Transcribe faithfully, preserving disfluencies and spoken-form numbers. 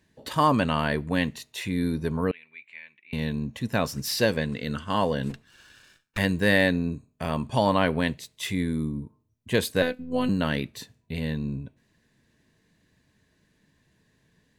Tom and I went to the Marillion Weekend in two thousand seven in Holland, and then um, Paul and I went to just that one night in